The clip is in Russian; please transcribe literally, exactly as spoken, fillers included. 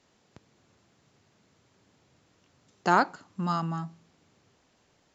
так мама